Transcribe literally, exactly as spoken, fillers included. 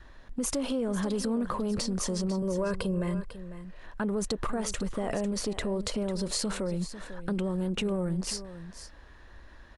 Mister Heel had his own acquaintances among the working men, and was depressed with their earnestly told tales of suffering and long endurance.